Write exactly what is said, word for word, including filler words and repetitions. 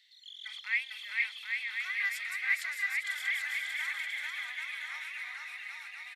einige, einige, einige. Komm, lass uns weiter, weiter, weiter.